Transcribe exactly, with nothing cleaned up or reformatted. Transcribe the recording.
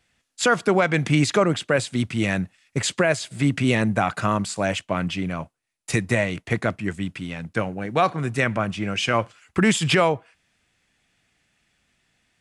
Surf the web in peace. Go to ExpressVPN, expressvpn.com slash Bongino today. Pick up your V P N. Don't wait. Welcome to the Dan Bongino Show. Producer Joe